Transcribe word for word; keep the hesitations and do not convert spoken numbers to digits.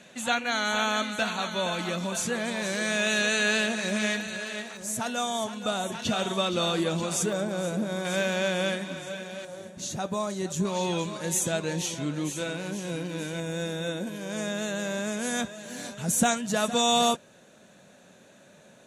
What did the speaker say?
زنم به هوای حسین، سلام بر کربلای حسین. شبای جمعه سر شلوغه، حسن جواب